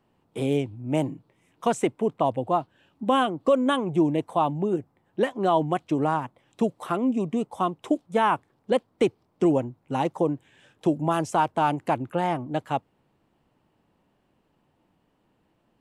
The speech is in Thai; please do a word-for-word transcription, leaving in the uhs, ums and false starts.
เอเมนข้อสิบพูดต่อบอกว่าบ้างก็นั่งอยู่ในความมืดและเงามัจจุราชถูกขังอยู่ด้วยความทุกข์ยากและติดตรวนหลายคนถูกมารซาตานกลั่นแกล้งนะครับ